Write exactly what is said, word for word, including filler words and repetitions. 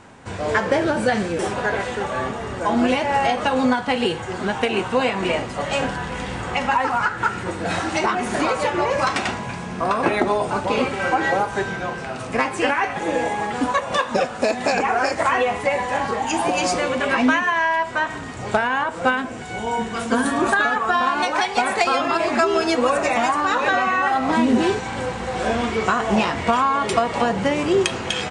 Отдай лазанью. Хорошо. Омлет это у Натали. Натали, твой омлет. Так, здесь омлет? Окей. Грация. Если я буду папа. Папа. Папа. Наконец-то я могу кому-нибудь сказать папа. А, нет, папа, подари.